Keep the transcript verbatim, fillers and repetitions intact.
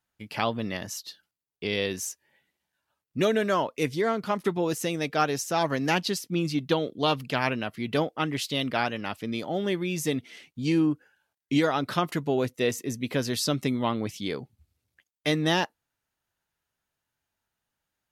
Calvinist is, no, no, no. If you're uncomfortable with saying that God is sovereign, that just means you don't love God enough. You don't understand God enough. And the only reason you, you're uncomfortable with this is because there's something wrong with you. And that